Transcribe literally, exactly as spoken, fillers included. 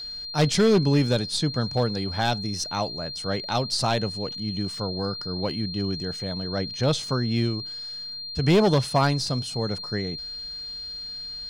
I truly believe that it's super important that you have these outlets, right, outside of what you do for work or what you do with your family, right, just for you to be able to find some sort of create.